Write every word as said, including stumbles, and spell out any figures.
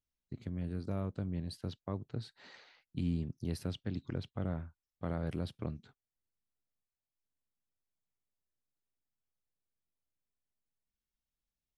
de que me hayas dado también estas pautas y, y estas películas para, para verlas pronto.